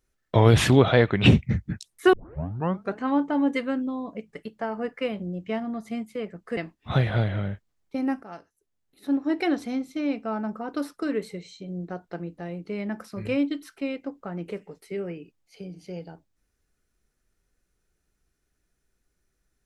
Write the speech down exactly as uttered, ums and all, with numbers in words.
あ、すごい早くに。そう、なんかたまたま自分のいたいた保育園にピアノの先生が来て、はいはいはい。で、なんか、その保育園の先生がなんかアートスクール出身だったみたいで、なんかそのうん。芸術系とかに結構強い先生だっ